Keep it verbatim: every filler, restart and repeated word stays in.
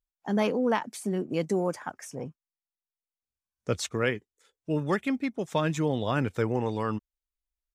And they all absolutely adored Huxley. That's great. Well, where can people find you online if they want to learn?